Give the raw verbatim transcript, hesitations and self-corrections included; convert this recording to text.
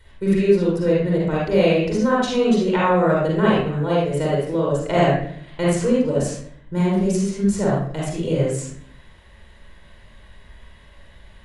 Refusal to admit it by day does not change the hour of the night when life is at its lowest ebb, and sleepless, man faces himself as he is.